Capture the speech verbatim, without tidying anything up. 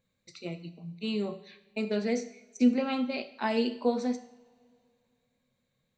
estoy aquí contigo. Entonces, simplemente hay cosas